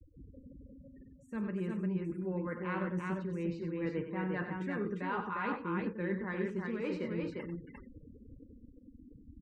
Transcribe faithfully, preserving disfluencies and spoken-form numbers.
somebody is moving forward out of a situation where they found out the truth about, I think, a third-party situation.